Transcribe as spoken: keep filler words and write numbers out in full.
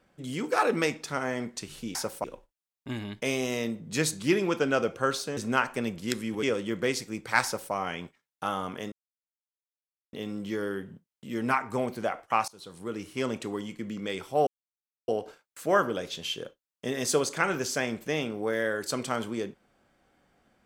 you got to make time to heal. Mm-hmm. And just getting with another person is not going to give you a heal. You're basically pacifying, um, and and you're you're not going through that process of really healing to where you could be made whole for a relationship. And, and so it's kind of the same thing where sometimes we